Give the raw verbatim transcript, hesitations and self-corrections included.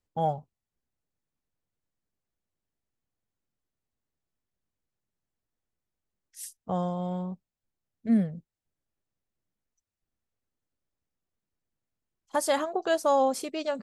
어, 어, 음. 사실 한국에서 십이 년